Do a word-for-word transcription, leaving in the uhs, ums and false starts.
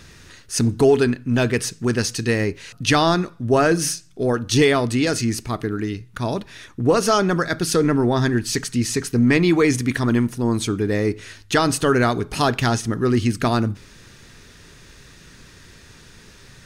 some golden nuggets with us today. John was, or J L D as he's popularly called, was on number episode number one hundred sixty-six, The Many Ways to Become an Influencer Today. John started out with podcasting, but really he's gone